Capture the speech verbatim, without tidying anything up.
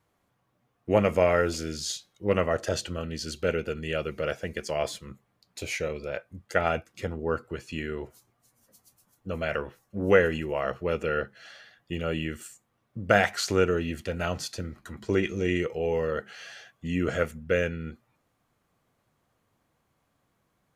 one of ours is one of our testimonies is better than the other, but I think it's awesome to show that God can work with you no matter where you are, whether, you know, you've backslid or you've denounced him completely, or you have been